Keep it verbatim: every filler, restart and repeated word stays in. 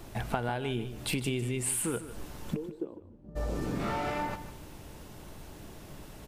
法拉利 G T Z 四。